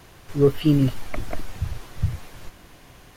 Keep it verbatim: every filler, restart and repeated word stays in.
Ruffini.